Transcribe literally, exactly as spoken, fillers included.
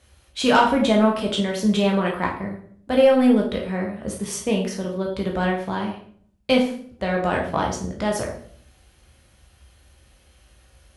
She offered General Kitchener some jam on a cracker, but he only looked at her as the Sphinx would have looked at a butterfly, if there are butterflies in the desert.